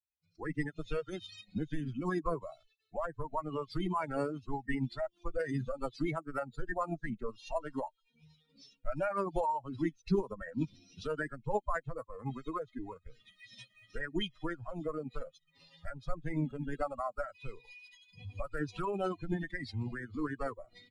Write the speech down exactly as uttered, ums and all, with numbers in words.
Waiting at the surface, Missus Louis Bova, wife of one of the three miners who have been trapped for days under three hundred thirty-one feet of solid rock. A narrow bore has reached two of the men, so they can talk by telephone with the rescue workers. They're weak with hunger and thirst, and something can be done about that too. But there's still no communication with Louis Bova.